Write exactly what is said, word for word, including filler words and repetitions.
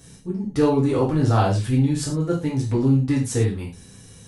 Wouldn't Dilworthy open his eyes if he knew some of the things Baloo did say to me?